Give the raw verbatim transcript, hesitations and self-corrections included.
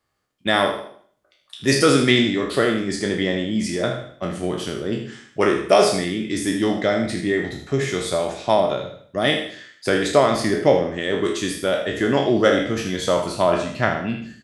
Now, this doesn't mean that your training is going to be any easier, unfortunately. What it does mean is that you're going to be able to push yourself harder, right? So you're starting to see the problem here, which is that if you're not already pushing yourself as hard as you can,